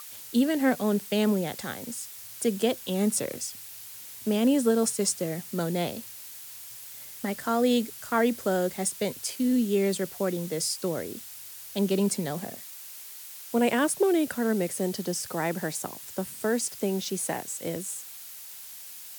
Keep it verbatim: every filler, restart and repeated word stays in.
even her own family at times, to get answers. Manny's little sister, Monet. My colleague, Kari Ploeg, has spent two years reporting this story and getting to know her. When I asked Monet Carter Mixon to describe herself, the first thing she says is,